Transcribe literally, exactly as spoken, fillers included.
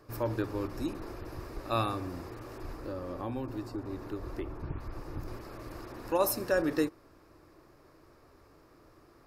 informed about the um, uh, amount which you need to pay. Processing time, it takes